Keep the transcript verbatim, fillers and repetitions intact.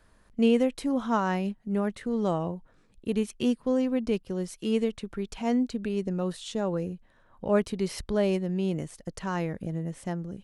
Neither too high nor too low, it is equally ridiculous either to pretend to be the most showy, or to display the meanest attire in an assembly.